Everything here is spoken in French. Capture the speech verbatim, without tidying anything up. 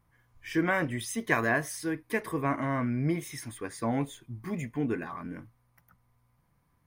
Chemin du Sicardas, quatre-vingt-un mille six cent soixante Bout-du-Pont-de-Larn